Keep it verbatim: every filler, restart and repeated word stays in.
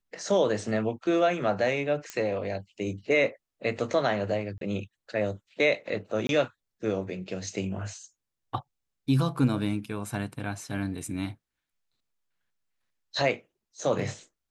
そうですね。僕は今大学生をやっていて、えっと、都内の大学に通って、えっと、医学を勉強しています。あ、医学の勉強をされてらっしゃるんですね。はい、そうでえ、す。